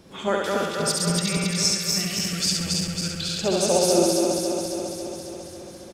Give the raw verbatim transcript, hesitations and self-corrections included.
heartfelt and spontaneous thank you for so much. Tell us also